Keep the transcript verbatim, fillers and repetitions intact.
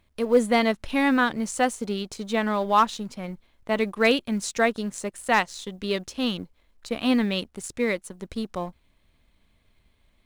It was then of paramount necessity to General Washington that a great and striking success should be obtained to animate the spirits of the people.